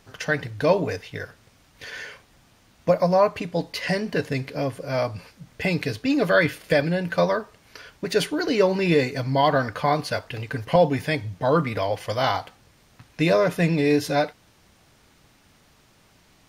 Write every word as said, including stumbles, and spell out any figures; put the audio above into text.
trying to go with here. But a lot of people tend to think of um, pink as being a very feminine color, which is really only a, a modern concept, and you can probably thank Barbie doll for that. The other thing is that